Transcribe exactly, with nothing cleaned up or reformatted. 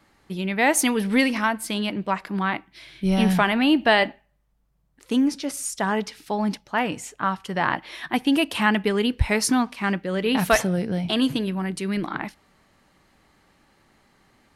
the universe. And it was really hard seeing it in black and white yeah. in front of me, but things just started to fall into place after that. I think accountability, personal accountability Absolutely. For anything you want to do in life